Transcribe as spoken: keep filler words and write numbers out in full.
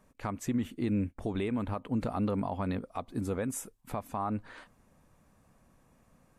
kam ziemlich in Probleme und hat unter anderem auch ein Insolvenzverfahren